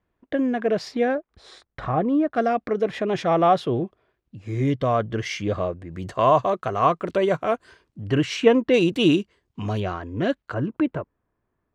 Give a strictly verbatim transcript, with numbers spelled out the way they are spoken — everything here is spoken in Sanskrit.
पाटन्नगरस्य स्थानीयकलाप्रदर्शनशालासु एतादृश्यः विविधाः कलाकृतयः दृश्यन्ते इति मया न कल्पितम्।